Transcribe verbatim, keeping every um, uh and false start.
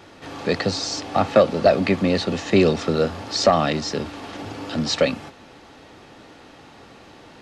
because I felt that that would give me a sort of feel for the size of and the strength.